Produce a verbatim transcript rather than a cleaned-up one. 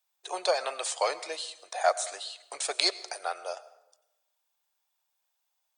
untereinander freundlich und herzlich und vergebt einander.